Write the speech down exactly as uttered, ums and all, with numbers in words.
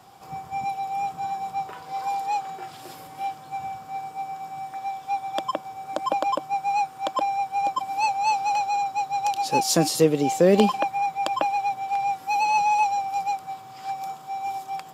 So it's sensitivity thirty.